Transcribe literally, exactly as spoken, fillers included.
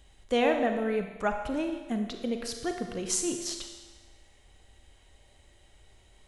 There memory abruptly and inexplicably ceased.